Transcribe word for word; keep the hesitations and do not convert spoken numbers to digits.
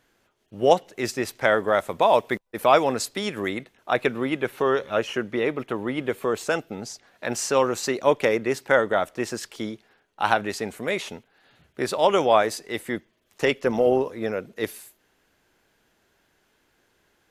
what is this paragraph about? Because if I want to speed read, I could read the fir- I should be able to read the first sentence and sort of see, okay, this paragraph, this is key, I have this information. Because otherwise, if you take them all, you know, if